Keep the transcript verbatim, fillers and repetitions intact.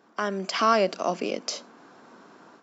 I'm tired of it.